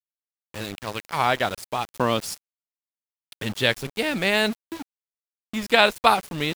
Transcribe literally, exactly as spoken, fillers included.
And then Kel's like, oh, I got a spot for us. And Jack's like, yeah, man, he's got a spot for me.